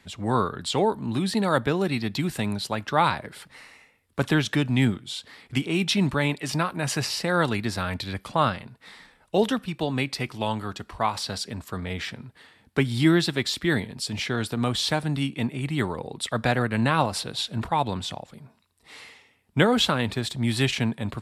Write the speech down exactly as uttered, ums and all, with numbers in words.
words, or losing our ability to do things like drive. But there's good news. The aging brain is not necessarily designed to decline. Older people may take longer to process information, but years of experience ensures that most seventy and eighty-year-olds are better at analysis and problem-solving. Neuroscientist, musician, and